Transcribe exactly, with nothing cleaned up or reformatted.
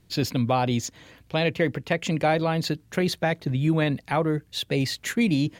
system bodies planetary protection guidelines that trace back to the U N Outer Space Treaty